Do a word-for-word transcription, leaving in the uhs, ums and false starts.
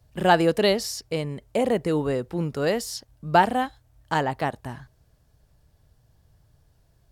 Radio tres en rtv.es barra a la carta.